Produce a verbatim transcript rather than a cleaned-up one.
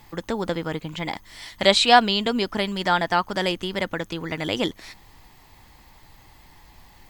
கொடுத்து உதவி வருகின்றன. ரஷ்யா மீண்டும் யுக்ரைன் மீதான தாக்குதலை தீவிரப்படுத்தியுள்ள நிலையில்